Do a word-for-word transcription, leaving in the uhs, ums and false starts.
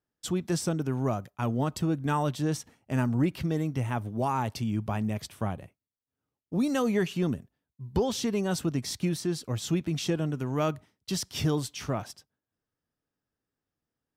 sweep this under the rug. I want to acknowledge this, and I'm recommitting to have why to you by next Friday. We know you're human. Bullshitting us with excuses or sweeping shit under the rug just kills trust.